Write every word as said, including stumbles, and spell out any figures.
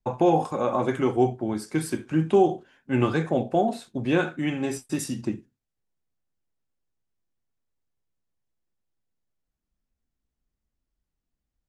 Rapport euh, avec le repos, est-ce que c'est plutôt une récompense ou bien une nécessité?